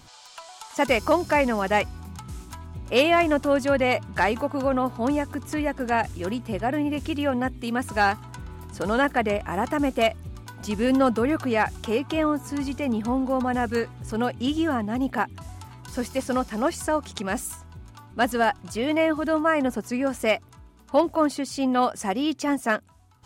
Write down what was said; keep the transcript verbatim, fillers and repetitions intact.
さて今回の話題、 エーアイ の登場で外国語の翻訳通訳がより手軽にできるようになっていますが、その中で改めて自分の努力や経験を通じて日本語を学ぶその意義は何か、そしてその楽しさを聞きます。まずはじゅうねんほど前の卒業生、香港出身のサリー・チャンさん。